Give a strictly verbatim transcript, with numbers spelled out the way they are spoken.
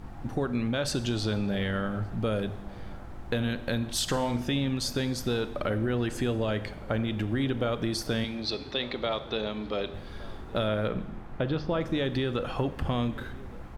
important messages in there, but and and strong themes, things that I really feel like I need to read about these things and think about them. But uh, I just like the idea that Hope Punk